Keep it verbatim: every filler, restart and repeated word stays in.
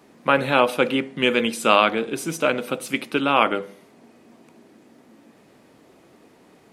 Mein Herr, vergebt mir, wenn ich sage, es ist eine verzwickte Lage.